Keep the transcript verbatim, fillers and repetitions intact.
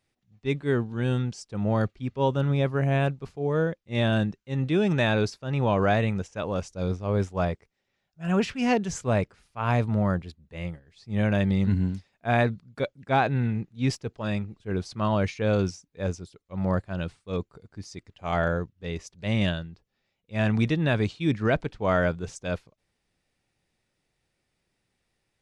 bigger rooms to more people than we ever had before. And in doing that, it was funny while writing the set list, I was always like, man, I wish we had just like five more just bangers. You know what I mean? Mm-hmm. I'd g- gotten used to playing sort of smaller shows as a, a more kind of folk acoustic guitar based band. And we didn't have a huge repertoire of this stuff.